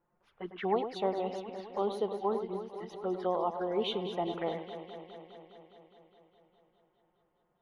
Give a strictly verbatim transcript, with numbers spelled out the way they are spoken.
The Joint Service Explosive Ordnance Disposal Operations Center.